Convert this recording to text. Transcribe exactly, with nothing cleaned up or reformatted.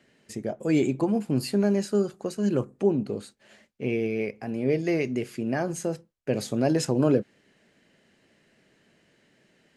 Jessica. Oye, ¿y cómo funcionan esas cosas de los puntos? Eh, a nivel de, de finanzas personales a uno le